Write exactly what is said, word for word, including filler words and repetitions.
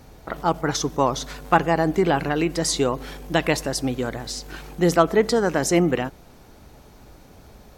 el pressupost per garantir la realització d'aquestes millores. Des del tretze de desembre